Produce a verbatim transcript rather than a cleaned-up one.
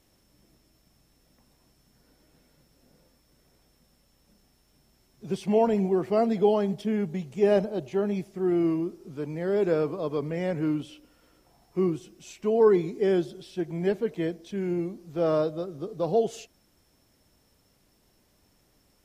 This morning we're finally going to begin a journey through the narrative of a man whose whose story is significant to the the, the, the whole story.